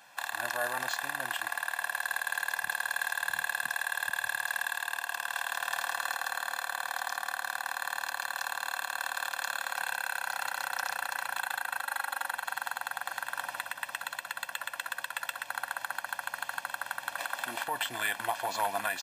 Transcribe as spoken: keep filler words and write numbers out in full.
whenever I run a steam engine. Unfortunately, it muffles all the nice